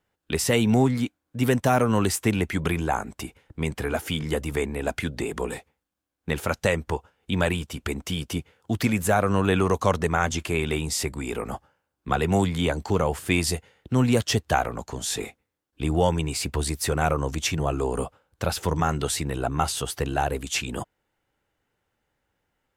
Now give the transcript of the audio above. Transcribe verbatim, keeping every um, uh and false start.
Le sei mogli diventarono le stelle più brillanti, mentre la figlia divenne la più debole. Nel frattempo, i mariti, pentiti, utilizzarono le loro corde magiche e le inseguirono, ma le mogli, ancora offese, non li accettarono con sé. Gli uomini si posizionarono vicino a loro, trasformandosi nell'ammasso stellare vicino.